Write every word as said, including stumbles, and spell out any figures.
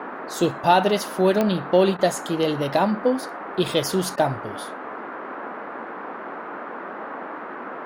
Sus padres fueron Hipólita Esquivel de Campos y Jesús Campos.